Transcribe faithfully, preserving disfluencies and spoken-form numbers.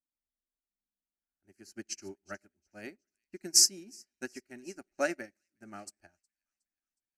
And if you switch to record and play, you can see that you can either play back the mouse pad